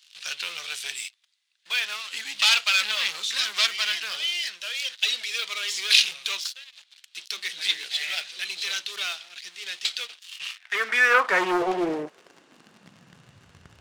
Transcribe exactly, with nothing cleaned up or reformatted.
A todos los referí. Bueno, y bar para todos. Claro, bar para todos. Está bien, está bien. Hay un video, perdón, hay un video de TikTok. TikTok es libro, la, la literatura argentina de TikTok. Hay un video que hay un...